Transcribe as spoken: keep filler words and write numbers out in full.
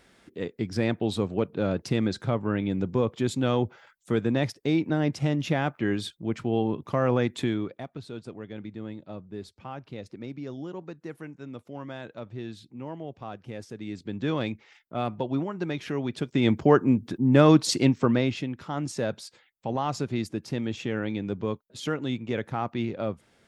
examples of what uh, Tim is covering in the book, just know for the next eight, nine, ten chapters, which will correlate to episodes that we're going to be doing of this podcast, it may be a little bit different than the format of his normal podcast that he has been doing, uh, but we wanted to make sure we took the important notes, information, concepts, philosophies that Tim is sharing in the book. Certainly, you can get a copy of